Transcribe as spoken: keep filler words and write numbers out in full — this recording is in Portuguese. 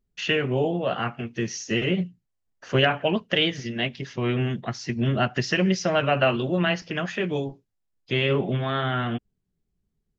chegou a acontecer foi a Apollo treze, né? Que foi um- a segunda, a terceira missão levada à Lua, mas que não chegou. Porque uma,